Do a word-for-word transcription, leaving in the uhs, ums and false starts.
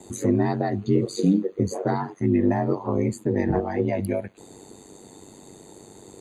Ensenada Gypsy está en el lado oeste de la bahía York.